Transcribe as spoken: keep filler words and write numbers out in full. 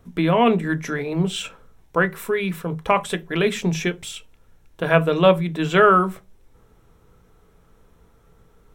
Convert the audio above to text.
beyond your dreams, break free from toxic relationships to have the love you deserve.